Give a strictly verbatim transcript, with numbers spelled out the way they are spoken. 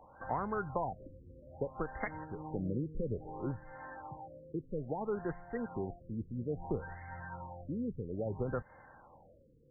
armored body that protects it from many predators. It's a rather distinctive species of fish, easily identified